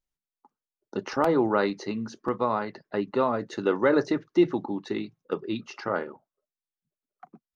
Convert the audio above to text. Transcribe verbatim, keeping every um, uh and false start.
The trail ratings provide a guide to the relative difficulty of each trail.